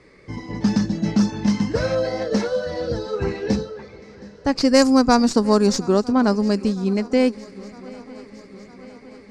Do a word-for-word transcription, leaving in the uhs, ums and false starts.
Ταξιδεύουμε, πάμε στο βόρειο συγκρότημα να δούμε τι γίνεται.